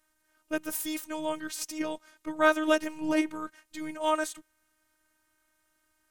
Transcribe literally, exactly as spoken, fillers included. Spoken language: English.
Let the thief no longer steal, but rather let him labor, doing honest